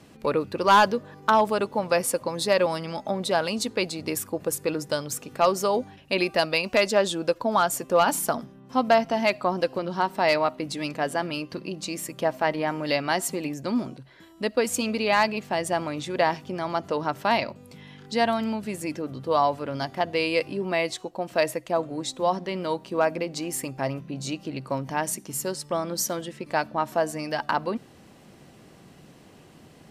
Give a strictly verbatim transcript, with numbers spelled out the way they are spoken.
Por outro lado, Álvaro conversa com Jerônimo, onde além de pedir desculpas pelos danos que causou, ele também pede ajuda com a situação. Roberta recorda quando Rafael a pediu em casamento e disse que a faria a mulher mais feliz do mundo. Depois se embriaga e faz a mãe jurar que não matou Rafael. Jerônimo visita o doutor Álvaro na cadeia e o médico confessa que Augusto ordenou que o agredissem para impedir que lhe contasse que seus planos são de ficar com a fazenda a Bonito.